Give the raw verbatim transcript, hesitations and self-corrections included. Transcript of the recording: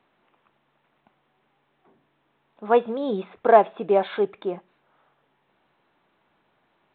Возьми и исправь себе ошибки.